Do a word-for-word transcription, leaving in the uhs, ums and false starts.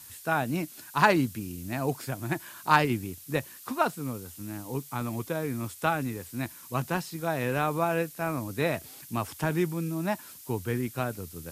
さらにアイビーね、奥様ね、アイビーでくがつのですね お, あのお便りのスターにですね、私が選ばれたので、まあ、ふたりぶんのねこうベリーカードとです